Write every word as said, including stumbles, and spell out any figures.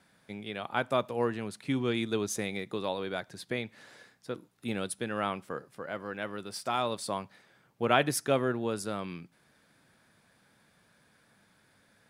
You know, I thought the origin was Cuba. Isla was saying it goes all the way back to Spain. So, you know, it's been around for forever and ever, the style of song. What I discovered was um,